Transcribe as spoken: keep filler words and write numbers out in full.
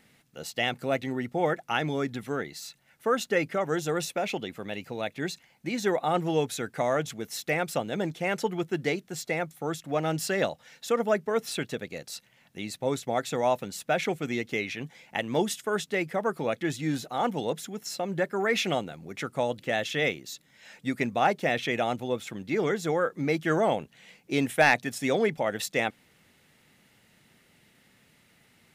The Stamp Collecting Report, I'm Lloyd DeVries. First day covers are a specialty for many collectors. These are envelopes or cards with stamps on them and canceled with the date the stamp first went on sale, sort of like birth certificates. These postmarks are often special for the occasion, and most first-day cover collectors use envelopes with some decoration on them, which are called cachets. You can buy cachet envelopes from dealers or make your own. In fact, it's the only part of stamp